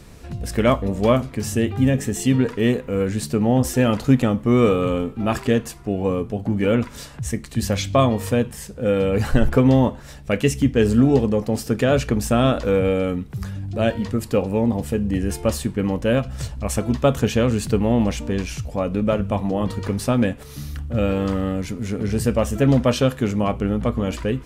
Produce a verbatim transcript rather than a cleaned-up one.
Parce que là, on voit que c'est inaccessible et euh, justement, c'est un truc un peu euh, market pour, euh, pour Google. C'est que tu saches pas en fait euh, comment, enfin, qu'est-ce qui pèse lourd dans ton stockage. Comme ça, euh, bah, ils peuvent te revendre en fait des espaces supplémentaires. Alors, ça coûte pas très cher justement. Moi, je paye, je crois, deux balles par mois, un truc comme ça. Mais euh, je, je, je sais pas, c'est tellement pas cher que je me rappelle même pas combien je paye.